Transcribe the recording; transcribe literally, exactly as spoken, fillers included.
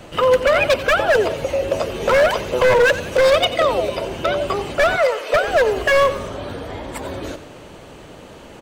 Oh, gotta go! Oh, oh, gotta go! Oh, gotta go!